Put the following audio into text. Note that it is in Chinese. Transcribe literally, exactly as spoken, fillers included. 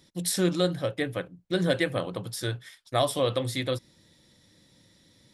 不吃任何淀粉，任何淀粉我都不吃，然后所有东西都